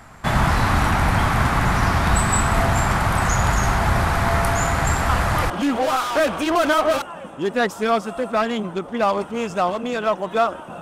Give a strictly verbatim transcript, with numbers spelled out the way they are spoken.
Dis-moi, dis-moi, non. J'étais excellent, c'était toute la ligne depuis la reprise, la remise, la confiance.